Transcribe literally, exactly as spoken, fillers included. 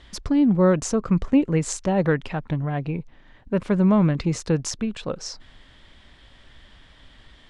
His plain words so completely staggered Captain Wragge that for the moment he stood speechless.